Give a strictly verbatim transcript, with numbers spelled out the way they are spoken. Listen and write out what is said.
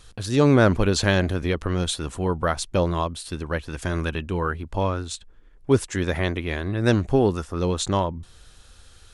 As the young man put his hand to the uppermost of the four brass bell knobs to the right of the fan-lighted door, he paused, withdrew the hand again, and then pulled at the lowest knob.